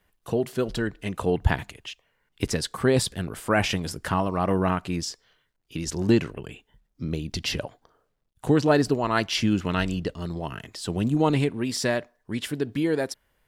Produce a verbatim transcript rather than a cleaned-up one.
cold filtered and cold packaged. It's as crisp and refreshing as the Colorado Rockies. It is literally made to chill. Coors Light is the one I choose when I need to unwind. So when you want to hit reset, reach for the beer that's